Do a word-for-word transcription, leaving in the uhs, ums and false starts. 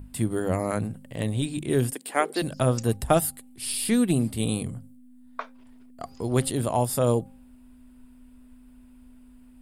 Tiburon, and he is the captain of the Tusk shooting team, which is also